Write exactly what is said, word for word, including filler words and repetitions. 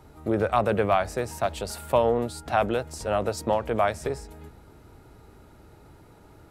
with other devices such as phones, tablets and other smart devices.